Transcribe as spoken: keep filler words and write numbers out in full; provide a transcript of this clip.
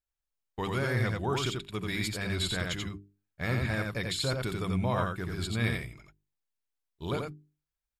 For they have worshipped the beast and his statue, and have accepted the mark of his name. Let